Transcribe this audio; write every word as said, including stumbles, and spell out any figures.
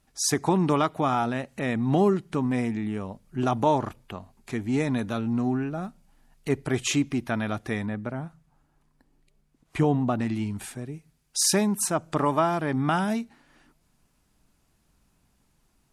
secondo la quale è molto meglio l'aborto che viene dal nulla e precipita nella tenebra, piomba negli inferi, senza provare mai